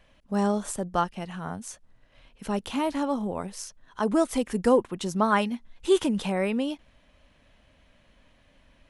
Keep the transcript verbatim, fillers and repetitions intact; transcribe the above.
"Well," said Blockhead Hans, "if I can't have a horse, I will take the goat which is mine. He can carry me."